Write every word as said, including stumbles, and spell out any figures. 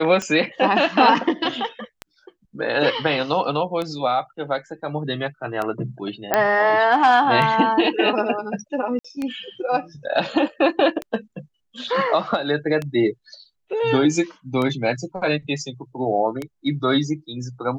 você. Bem, bem, eu não, eu não vou zoar, porque vai que você quer morder minha canela depois, né? Não pode. Né? Trouxa, trouxa. Ó, a letra D. dois metros e quarenta e cinco para o homem e dois e quinze para a